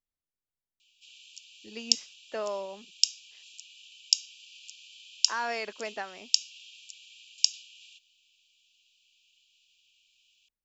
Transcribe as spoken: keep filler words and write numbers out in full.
Listo. A ver, cuéntame.